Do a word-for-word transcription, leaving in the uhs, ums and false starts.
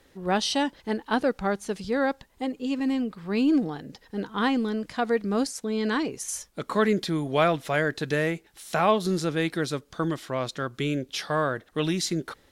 Russia and other parts of Europe, and even in Greenland, an island covered mostly in ice. According to Wildfire Today, thousands of acres of permafrost are being charred, releasing